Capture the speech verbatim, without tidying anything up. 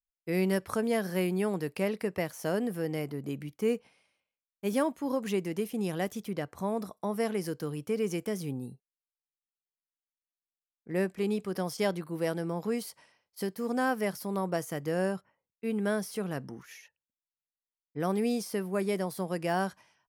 Une première réunion de quelques personnes venait de débuter, ayant pour objet de définir l'attitude à prendre envers les autorités des États-Unis. Le plénipotentiaire du gouvernement russe se tourna vers son ambassadeur, une main sur la bouche. L'ennui se voyait dans son regard